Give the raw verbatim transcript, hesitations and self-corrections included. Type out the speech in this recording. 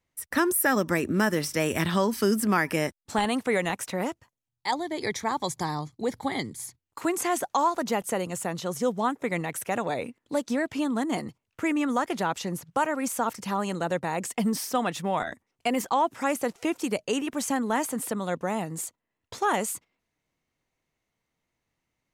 Come celebrate Mother's Day at Whole Foods Market. Planning for your next trip? Elevate your travel style with Quince. Quince has all the jet-setting essentials you'll want for your next getaway, like European linen, premium luggage options, buttery soft Italian leather bags, and so much more. And is all priced at fifty to eighty percent less than similar brands. Plus,